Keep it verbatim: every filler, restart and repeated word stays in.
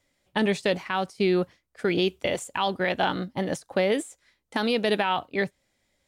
understood how to create this algorithm and this quiz. Tell me a bit about your